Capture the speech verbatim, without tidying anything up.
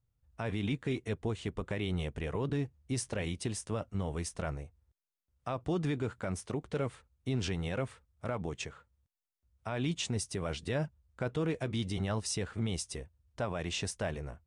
О великой эпохе покорения природы и строительства новой страны. О подвигах конструкторов, инженеров, рабочих. О личности вождя, который объединял всех вместе, товарища Сталина.